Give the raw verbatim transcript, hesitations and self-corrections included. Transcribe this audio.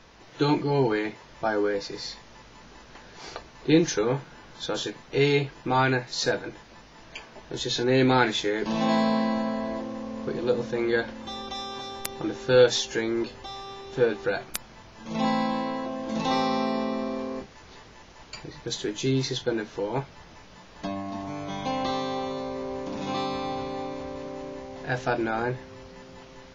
Don't Go Away by Oasis. The intro starts with A minor seven. It's just an A minor shape. Put your little finger on the first string, third fret. It goes to a G suspended four, F add nine,